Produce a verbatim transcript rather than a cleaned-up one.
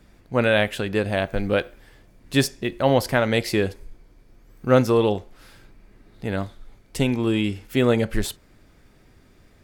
when it actually did happen, but just it almost kind of makes you runs a little, you know, tingly feeling up your spine.